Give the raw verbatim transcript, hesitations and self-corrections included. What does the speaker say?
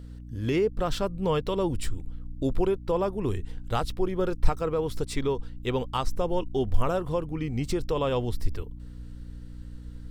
লে প্রাসাদ নয় তলা উঁচু। উপরের তলাগুলোয় রাজপরিবারের থাকার ব্যবস্থা ছিল এবং আস্তাবল ও ভাঁড়ার ঘরগুলি নীচের তলায় অবস্থিত।